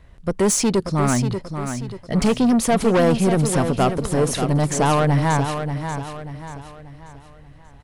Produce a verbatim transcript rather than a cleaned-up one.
But this he declined, this he declined and taking himself away, hid himself about the place for the next hour and a half.